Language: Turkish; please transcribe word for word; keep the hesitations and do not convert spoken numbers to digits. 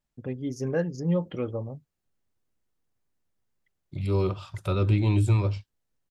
Peki izinler izin yoktur o zaman. Yo, haftada bir gün izin var.